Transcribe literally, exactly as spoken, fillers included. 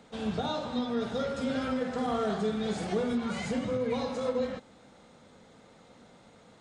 Bout number thirteen on your cards in this women's super welterweight.